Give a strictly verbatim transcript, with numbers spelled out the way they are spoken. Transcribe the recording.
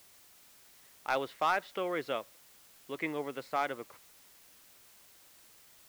I was five stories up, looking over the side of a